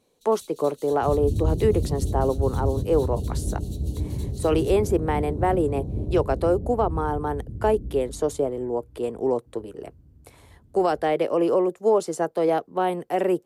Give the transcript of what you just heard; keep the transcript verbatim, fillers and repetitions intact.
Postikortilla oli tuhatyhdeksänsataaluvun alun Euroopassa. Se oli ensimmäinen väline, joka toi kuvamaailman kaikkien sosiaaliluokkien ulottuville. Kuvataide oli ollut vuosisatoja vain rikkaille.